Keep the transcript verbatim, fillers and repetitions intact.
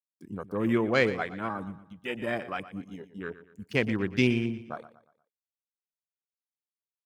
you know, throw you away. Like, nah, you, you did that. Like, you, you're, you're, you can't be redeemed. Like,